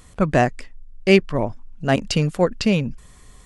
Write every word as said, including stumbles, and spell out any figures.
Quebec, April nineteen fourteen.